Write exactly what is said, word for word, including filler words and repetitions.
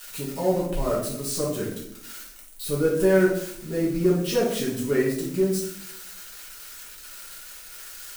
in all the parts of the subject, so that there may be objections raised against